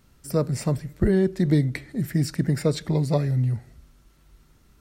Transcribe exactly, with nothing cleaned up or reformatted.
Must happen something pretty big if he's keeping such a close eye on you.